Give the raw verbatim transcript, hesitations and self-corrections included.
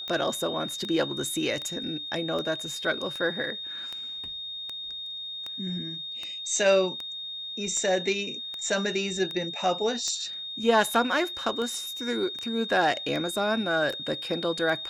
but also wants to be able to see it. And I know that's a struggle for her. Mm-hmm. So you said the some of these have been published? Yeah, some I've published through through the Amazon, the, the Kindle Direct